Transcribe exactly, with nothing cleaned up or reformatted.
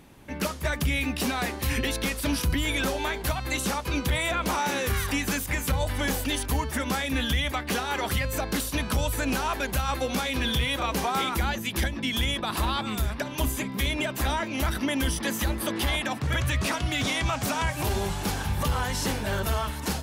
Gott dagegen knallt. Ich geh zum Spiegel, oh mein Gott, ich hab ein B am Hals. Dieses Gesaufe ist nicht gut für meine Leber, klar, doch jetzt hab ich ne große Narbe da, wo meine Leber war. Egal, sie können die Leber haben, dann muss ich wen ja tragen. Mach mir nichts, ist ganz okay, doch bitte kann mir jemand sagen, wo war ich in der Nacht?